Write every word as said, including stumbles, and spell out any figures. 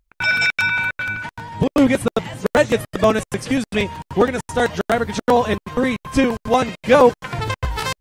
Blue gets the, red gets the bonus, excuse me. We're going to start driver control in three, two, one, go.